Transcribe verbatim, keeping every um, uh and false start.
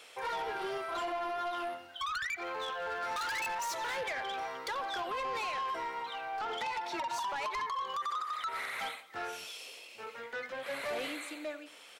Spider! Don't go in there! Come back here, Spider! Crazy Mary.